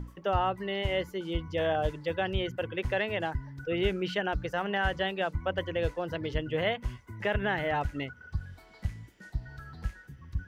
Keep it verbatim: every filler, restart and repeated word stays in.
तो आपने ऐसे ये जगह नहीं है, इस पर क्लिक करेंगे ना तो ये मिशन आपके सामने आ जाएंगे, आपको पता चलेगा कौन सा मिशन जो है करना है आपने।